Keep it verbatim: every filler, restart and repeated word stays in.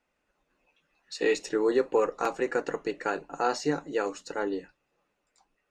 Se distribuye por África tropical, Asia y Australia.